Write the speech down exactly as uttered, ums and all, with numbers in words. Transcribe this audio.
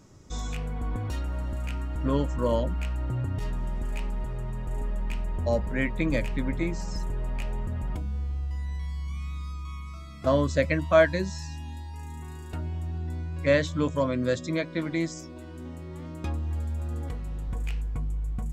flow from operating activities. Now second part is cash flow from investing activities.